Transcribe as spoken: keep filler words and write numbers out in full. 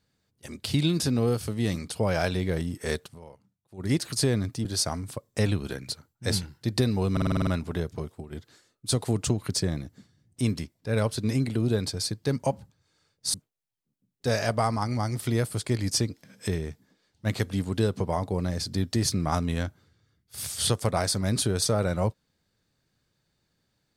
Jamen, kilden til noget af forvirringen, tror jeg, ligger i, at hvor kvote et-kriterierne, de er det samme for alle uddannelser. Mm. Altså, det er den måde, man, man vurderer på i kvote et. Så kvote to-kriterierne, egentlig, der er det op til den enkelte uddannelse at sætte dem op. Så der er bare mange, mange flere forskellige ting, øh, man kan blive vurderet på baggrund af. Så det, det er sådan meget mere... Så for dig som ansøger, så er der en op